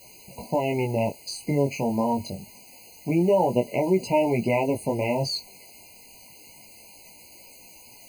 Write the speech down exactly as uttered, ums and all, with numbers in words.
climbing that spiritual mountain. We know that every time we gather for Mass,